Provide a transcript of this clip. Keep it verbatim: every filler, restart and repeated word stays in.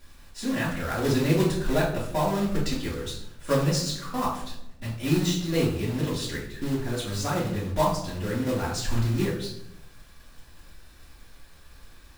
Soon after, I was enabled to collect the following particulars from Missus Croft, an aged lady in Middle Street who has resided in Boston during the last twenty years.